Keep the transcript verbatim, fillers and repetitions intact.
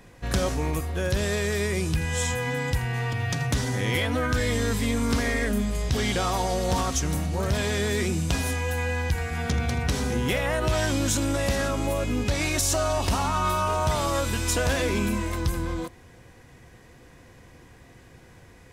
Couple of days in the rear view mirror, we'd all watch them wave. Yeah, losing them wouldn't be so hard to take.